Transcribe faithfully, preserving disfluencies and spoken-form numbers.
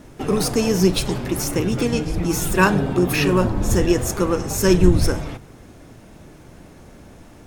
русскоязычных представителей из стран бывшего Советского Союза.